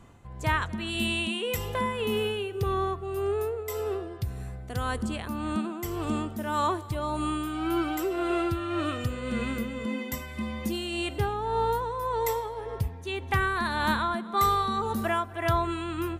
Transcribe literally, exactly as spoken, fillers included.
Chạ bì tay một trò chẳng trò chôm chỉ đón chỉ ta oi bó bó brom